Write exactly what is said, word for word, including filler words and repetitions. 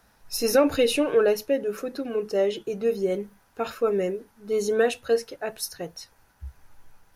Ces impressions ont l'aspect de photomontages et deviennent, parfois même, des images presque abstraites.